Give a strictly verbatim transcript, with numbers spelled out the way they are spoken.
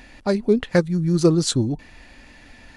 I won't have you use a lasso.